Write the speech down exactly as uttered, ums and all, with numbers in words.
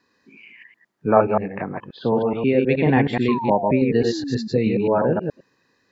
login command. So here we can actually copy this is the U R L